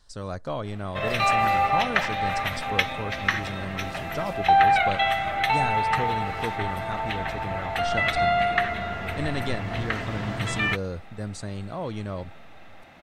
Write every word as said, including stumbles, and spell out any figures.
So they're like, oh, you know, they didn't say anything harsh against Hesper, of course, and the reason they released their job over this, but yeah, it was totally inappropriate, and I'm happy they're taking it off the shelf. And then again, here in front of you, you can see the them saying, oh, you know,